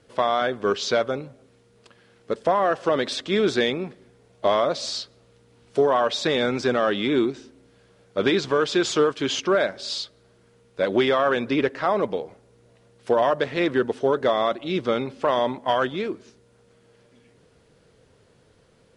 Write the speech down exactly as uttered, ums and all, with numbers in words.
five, verse seven. But far from excusing us for our sins in our youth, these verses serve to stress that we are indeed accountable for our behavior before God even from our youth.